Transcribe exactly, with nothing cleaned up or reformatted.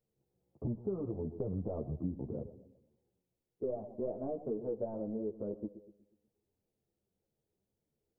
Conservatively, seven thousand people dead. Yeah, yeah, and I actually heard that on the news, right?